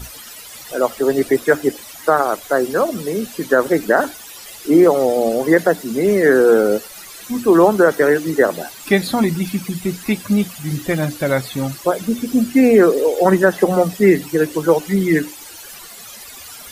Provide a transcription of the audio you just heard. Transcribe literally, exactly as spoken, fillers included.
Alors sur une épaisseur qui n'est pas, pas énorme, mais c'est de la vraie glace. Et on, on vient patiner euh, tout au long de la période hivernale. Quelles sont les difficultés techniques d'une telle installation? Ouais, difficultés, on les a surmontées. Je dirais qu'aujourd'hui,